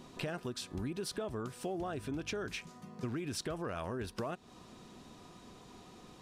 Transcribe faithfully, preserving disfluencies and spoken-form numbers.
Catholics rediscover full life in the Church. The Rediscover Hour is brought